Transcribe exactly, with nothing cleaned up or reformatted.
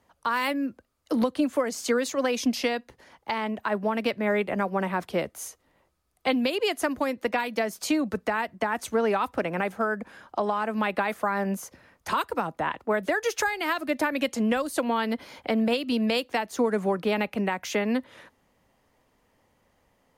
I'm looking for a serious relationship and I want to get married and I want to have kids. And maybe at some point the guy does too, but that that's really off-putting. And I've heard a lot of my guy friends talk about that, where they're just trying to have a good time and get to know someone and maybe make that sort of organic connection.